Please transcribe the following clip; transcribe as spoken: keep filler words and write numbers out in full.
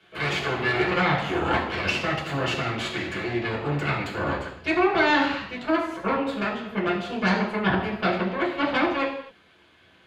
Radio. Stadtvorstand steht Rede und Antwort. Die Bombe, die T O S und manchen für manchen, damit sind wir auf jeden Fall schon durch für heute.